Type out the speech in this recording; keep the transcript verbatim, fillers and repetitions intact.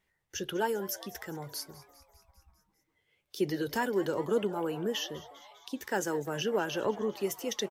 przytulając Kitkę mocno. Kiedy dotarły do ogrodu małej myszy, Kitka zauważyła, że ogród jest jeszcze